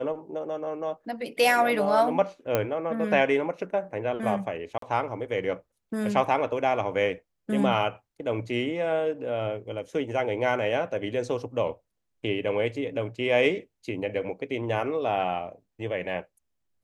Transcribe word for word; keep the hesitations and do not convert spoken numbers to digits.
nó nó nó nó nó nó bị teo đi đúng nó, không? Nó mất ở nó nó, ừ. nó teo đi, nó mất sức á, thành ra là ừ. phải sáu tháng họ mới về được. Ừ. sáu tháng là tối đa là họ về. Ừ. Nhưng mà cái đồng chí uh, gọi là Suy ra người Nga này á, tại vì Liên Xô sụp đổ thì đồng ấy đồng chí ấy chỉ nhận được một cái tin nhắn là như vậy nè: